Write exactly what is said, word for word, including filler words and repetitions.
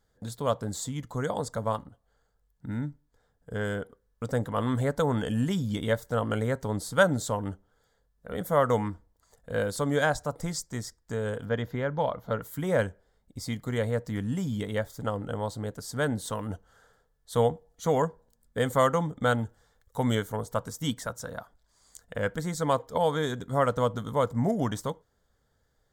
Det står att den sydkoreanska vann. Mm. Eh, då tänker man, heter hon Lee i efternamn eller heter hon Svensson? Det är en fördom eh, som ju är statistiskt eh, verifierbar. För fler i Sydkorea heter ju Lee i efternamn än vad som heter Det Så, sure, det är en fördom, men kommer ju från statistik så att säga. Eh, precis som att, ja, vi hörde att det var ett, var ett mord i Stockholm.